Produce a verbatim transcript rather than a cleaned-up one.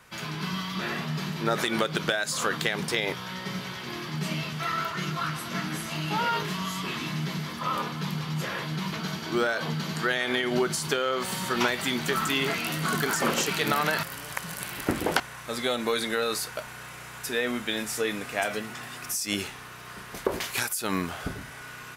Nothing but the best for Cam Taint. That brand new wood stove from nineteen fifty, cooking some chicken on it. How's it going, boys and girls? Today we've been insulating the cabin. You can see we got some